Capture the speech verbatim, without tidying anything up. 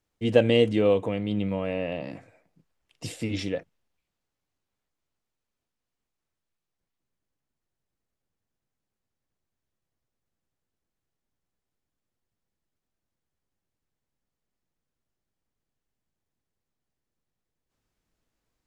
vita medio come minimo è difficile.